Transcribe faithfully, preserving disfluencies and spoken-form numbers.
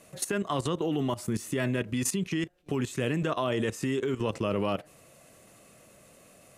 Həbsdən azad olunmasını istəyənlər bilsin ki, polislərin də ailəsi, övladları var.